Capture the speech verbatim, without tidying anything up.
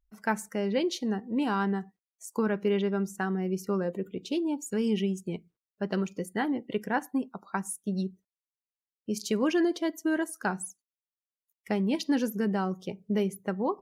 Кавказская женщина Миана. Скоро переживем самое веселое приключение в своей жизни, потому что с нами прекрасный абхазский гид. И с чего же начать свой рассказ? Конечно же, с гадалки, да и с того,